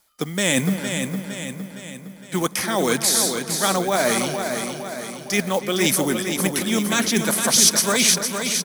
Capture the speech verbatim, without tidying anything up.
The men, men, men, men who were cowards and ran away did not believe for women. I mean, can you imagine the frustration?